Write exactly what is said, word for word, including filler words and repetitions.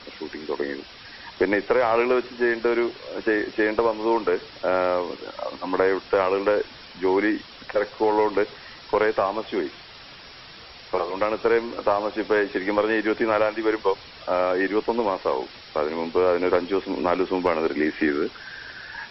Shooting തുടങ്ങിയത്. പിന്നെ ഇത്ര ആളുകൾ വെച്ച് ചെയ്യേണ്ട ഒരു ചെയ്യേണ്ട വന്നതുകൊണ്ട് നമ്മുടെ ഇവിടുത്തെ ആളുകളുടെ ജോലി തിരക്കുള്ളതുകൊണ്ട് കുറെ താമസിച്ചു പോയി. അപ്പൊ അതുകൊണ്ടാണ് ഇത്രയും താമസിച്ചു. ഇപ്പൊ ശരിക്കും പറഞ്ഞ ഇരുപത്തിനാലാം തീയതി വരുമ്പോൾ ഇരുപത്തൊന്ന് മാസമാവും. അപ്പൊ അതിനു മുമ്പ് അതിനൊരു അഞ്ചു ദിവസം നാല് ദിവസം മുമ്പാണ് അത് റിലീസ് ചെയ്തത്.